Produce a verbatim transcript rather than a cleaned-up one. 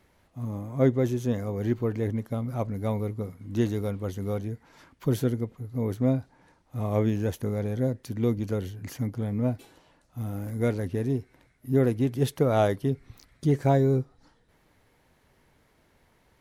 अहिपछि चाहिँ अब रिपोर्ट लेख्ने काम आफ्नो गाउँघरको जे जे गर्नुपर्छ गरियो। फुर्सदको उसमा हबी जस्तो गरेर त्यो लोकगीतहरू सङ्कलनमा गर्दाखेरि एउटा गीत यस्तो आयो कि के खायो